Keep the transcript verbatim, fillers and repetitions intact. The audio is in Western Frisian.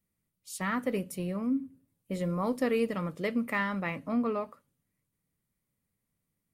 Saterdeitejûn is in motorrider om it libben kaam by in ûngelok